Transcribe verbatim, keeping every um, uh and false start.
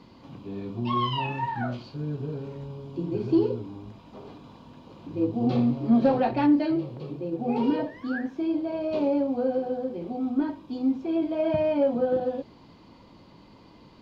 Imbécile. Debout, nous avons la candeur. Debout, matin s'élève. Debout, matin s'élève.